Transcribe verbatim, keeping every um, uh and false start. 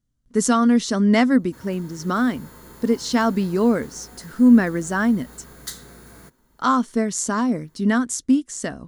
This honor shall never be claimed as mine, but it shall be yours, to whom I resign it." "Ah, fair sire, do not speak so.